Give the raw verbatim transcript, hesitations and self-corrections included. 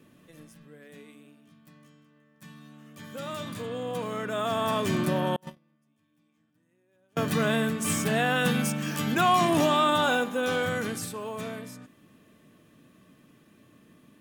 His brain. The Lord alone deliverance sends, no other source.